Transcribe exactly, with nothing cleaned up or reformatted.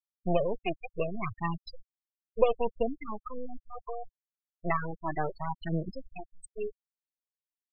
Nữ phi chắc đến là ca chị. Đây thì kiếm nào không nên cho cô. Đang thò đầu ra trong những chiếc xe taxi.